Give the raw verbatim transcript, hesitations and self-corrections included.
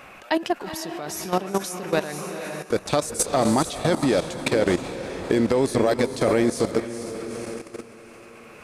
Eintlik op soek was na renosterhoring. The tasks are much heavier to carry in those rugged terrains of the